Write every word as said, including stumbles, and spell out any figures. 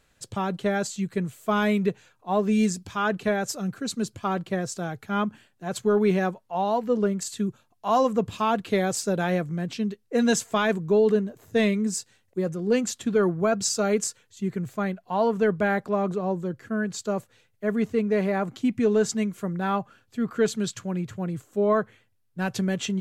podcasts. You can find all these podcasts on Christmas podcast dot com. That's where we have all the links to all of the podcasts that I have mentioned in this five golden things. We have the links to their websites, so you can find all of their backlogs, all of their current stuff, everything they have. Keep you listening from now through Christmas twenty twenty-four. Not to mention,